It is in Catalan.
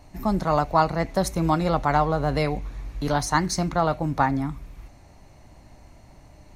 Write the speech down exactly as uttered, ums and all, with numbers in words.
contra la qual ret testimoni la paraula de Déu, i la sang sempre l'acompanya.